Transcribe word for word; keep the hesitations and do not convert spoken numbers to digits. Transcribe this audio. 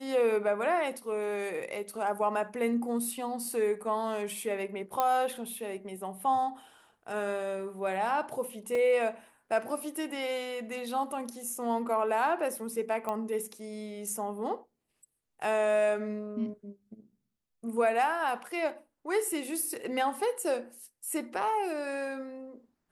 euh, bah voilà, être, euh, être, avoir ma pleine conscience euh, quand euh, je suis avec mes proches, quand je suis avec mes enfants. Euh, voilà, profiter, euh, bah, profiter des, des gens tant qu'ils sont encore là, parce qu'on ne sait pas quand est-ce qu'ils s'en vont. Euh, Mm. voilà, après, euh, oui, c'est juste, mais en fait, euh, c'est pas. euh,